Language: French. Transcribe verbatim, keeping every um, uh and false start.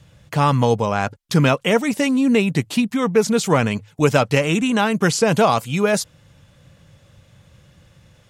Com mobile app to mail everything you need to keep your business running with up to eighty-nine percent off U S